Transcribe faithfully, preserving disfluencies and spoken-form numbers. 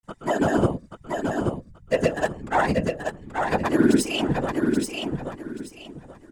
I've never seen, I've never seen, I've never seen.